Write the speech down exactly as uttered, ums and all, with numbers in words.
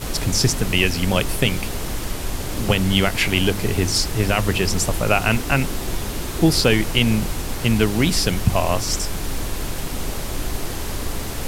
as consistently as you might think when you actually look at his his averages and stuff like that. And and also in in the recent past,